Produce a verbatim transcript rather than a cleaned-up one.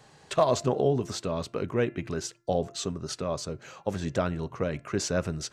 stars, not all of the stars, but a great big list of some of the stars. So obviously Daniel Craig, Chris Evans,